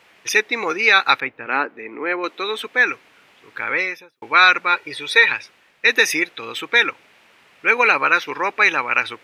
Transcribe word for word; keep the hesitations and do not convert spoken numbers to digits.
El séptimo día afeitará de nuevo todo su pelo, su cabeza, su barba y sus cejas, es decir, todo su pelo. Luego lavará su ropa y lavará su